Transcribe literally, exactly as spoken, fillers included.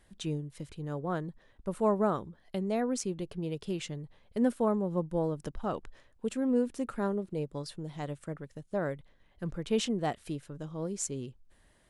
June fifteen oh one, before Rome, and there received a communication in the form of a bull of the Pope, which removed the crown of Naples from the head of Frederick the Third and partitioned that fief of the Holy See.